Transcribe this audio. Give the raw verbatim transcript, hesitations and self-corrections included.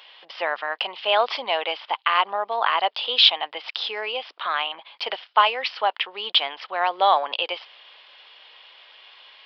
observer can fail to notice the admirable adaptation of this curious pine to the fire-swept regions where alone it is